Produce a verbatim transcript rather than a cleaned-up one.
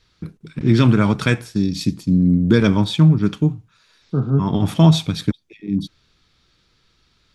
L'exemple de la retraite, c'est c'est une belle invention, je trouve, en, Mhm. en France, parce que c'est